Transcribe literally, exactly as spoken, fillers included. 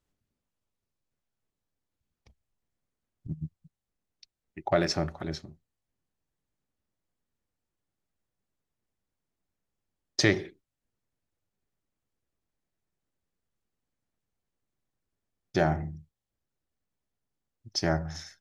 ¿Y cuáles son? ¿Cuáles son? Sí, ya, ya.